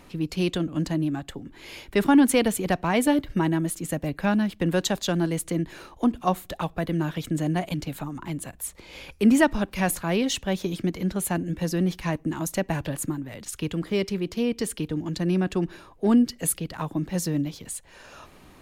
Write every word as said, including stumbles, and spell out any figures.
Aktivität und Unternehmertum. Wir freuen uns sehr, dass ihr dabei seid. Mein Name ist Isabel Körner, ich bin Wirtschaftsjournalistin und oft auch bei dem Nachrichtensender N T V im Einsatz. In dieser Podcast-Reihe spreche ich mit interessanten Persönlichkeiten aus der Bertelsmann-Welt. Es geht um Kreativität, es geht um Unternehmertum und es geht auch um Persönliches.